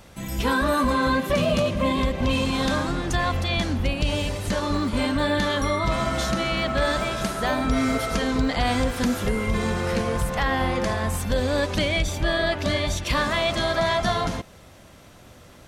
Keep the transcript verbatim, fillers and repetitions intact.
Come on, flyg mit mir und auf dem Weg zum Himmel hoch schwebe ich sanft im Elfenflug. Ist all das wirklich, Wirklichkeit oder doch